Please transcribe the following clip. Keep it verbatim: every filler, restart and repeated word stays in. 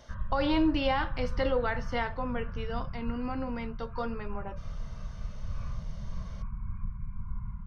Hoy en día este lugar se ha convertido en un monumento conmemorativo.